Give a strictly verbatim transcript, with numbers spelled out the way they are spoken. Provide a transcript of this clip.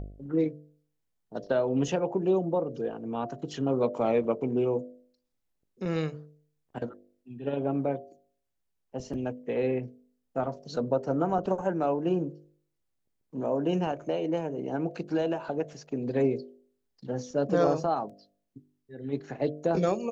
ليه؟ حتى ومش هيبقى كل يوم برضه، يعني ما اعتقدش انه هيبقى هيبقى كل يوم. امم هيبقى اسكندرية جنبك، بحيث انك ت- ايه تعرف تظبطها. انما هتروح المقاولين، المقاولين هتلاقي لها، يعني ممكن تلاقي لها حاجات في اسكندرية، بس هتبقى اه، صعب يرميك في ما حتة. هم